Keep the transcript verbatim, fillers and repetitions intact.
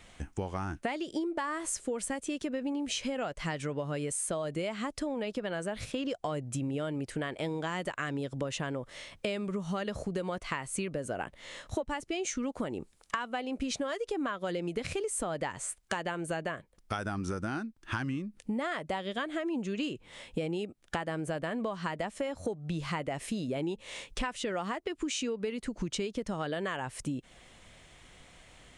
واقعا. ولی این بحث فرصتیه که ببینیم چرا تجربه های ساده، حتی اونایی که به نظر خیلی عادی میان، میتونن انقدر عمیق باشن و امر رو حال خود ما تأثیر بذارن. خب پس بیاین شروع کنیم. اولین پیشنهادی که مقاله میده خیلی ساده است: قدم زدن. قدم زدن؟ همین؟ نه، دقیقاً همین جوری. یعنی قدم زدن با هدف خب بی هدفی، یعنی کفش راحت بپوشی و بری تو کوچه‌ای که تا حالا نرفتی.